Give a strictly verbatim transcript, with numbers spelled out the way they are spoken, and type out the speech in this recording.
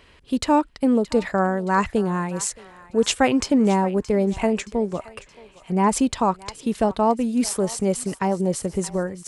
He talked and looked at her laughing eyes, which frightened him now with their impenetrable look, and as he talked, he felt all the uselessness and idleness of his words.